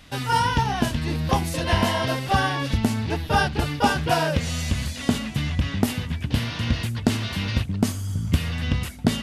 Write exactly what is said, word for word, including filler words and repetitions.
Le funk du fonctionnaire, le funk, le funk, le funk, le